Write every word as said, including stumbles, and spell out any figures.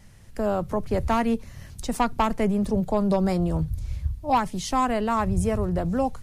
proprietarii ce fac parte dintr-un condominiu. O afișare la vizierul de bloc